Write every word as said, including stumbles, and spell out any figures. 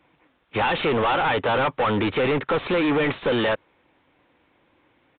ह्या शेनवार आयतारा पॉंडिचेरींत कसले इव्हेंट्स चल्ल्यात?